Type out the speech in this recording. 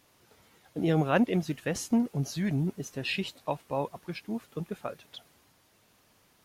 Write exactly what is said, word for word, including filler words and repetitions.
An ihrem Rand im Südwesten und Süden ist der Schichtaufbau abgestuft und gefaltet.